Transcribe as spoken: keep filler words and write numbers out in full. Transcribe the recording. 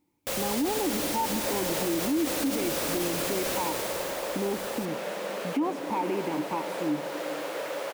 Na one of the public holiday wey students dey enjoy pass, no food, just parade and party.